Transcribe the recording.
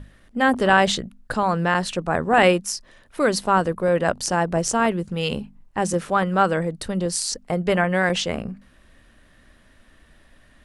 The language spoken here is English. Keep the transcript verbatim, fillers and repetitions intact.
Not that I should call him master by rights, for his father growed up side by side with me, as if one mother had twinned us and been our nourishing.